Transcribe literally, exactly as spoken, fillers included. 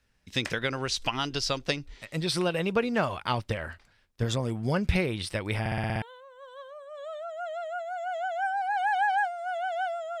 You think they're going to respond to something? And just to let anybody know out there, there's only one page that we have.